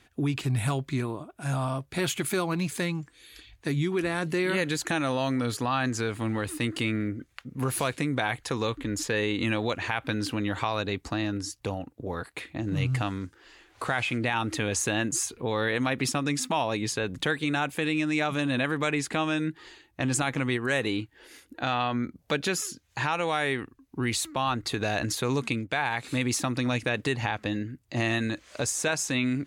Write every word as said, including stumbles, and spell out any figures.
we can help you. Uh, Pastor Phil, anything that you would add there? Yeah, just kind of along those lines of when we're thinking, reflecting back to look and say, you know, what happens when your holiday plans don't work and mm-hmm. they come crashing down to a sense, or it might be something small, like you said, the turkey not fitting in the oven and everybody's coming and it's not going to be ready. Um, but just how do I respond to that? And so looking back, maybe something like that did happen and assessing